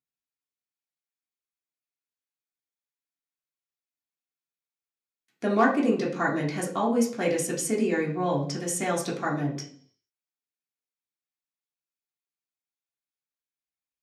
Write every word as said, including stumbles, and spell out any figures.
The marketing department has always played a subsidiary role to the sales department.